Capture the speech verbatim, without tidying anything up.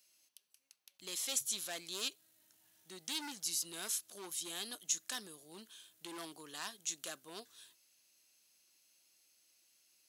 Les festivaliers de deux mille dix-neuf proviennent du Cameroun, de l'Angola, du Gabon,